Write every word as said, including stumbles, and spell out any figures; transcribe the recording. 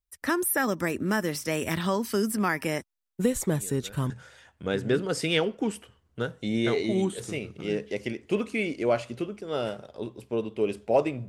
Come celebrate Mother's Day at Whole Foods Market. This message comes. Mas mesmo assim é um custo, né? E, é um custo. E, assim, e, e aquele, tudo que eu acho que tudo que na, os produtores podem